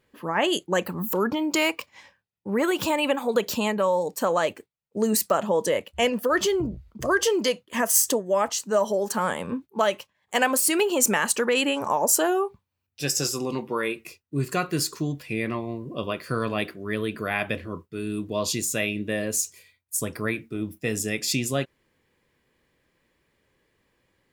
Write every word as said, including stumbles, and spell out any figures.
Right. Like virgin dick really can't even hold a candle to like loose butthole dick. And virgin virgin dick has to watch the whole time. Like, and I'm assuming he's masturbating also. Just as a little break, we've got this cool panel of like her like really grabbing her boob while she's saying this. It's like great boob physics. She's like,